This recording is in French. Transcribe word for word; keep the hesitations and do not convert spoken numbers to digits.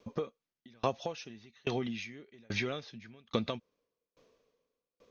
Il rapproche les écrits religieux et la violence du monde contemporain.